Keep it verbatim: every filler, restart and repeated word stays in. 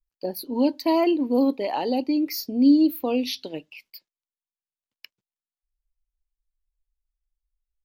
Das Urteil wurde allerdings nie vollstreckt.